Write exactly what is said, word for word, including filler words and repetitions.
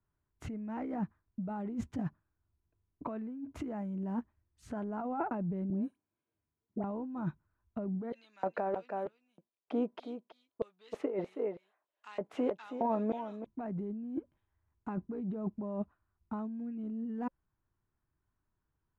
timaya barrister kollington ayinla salawa abeni pasuma ọ̀gbẹ́ni macaroni kiki obesere àti àwọn mìíràn pàdé ní àpéjọpọ̀ amúniládùn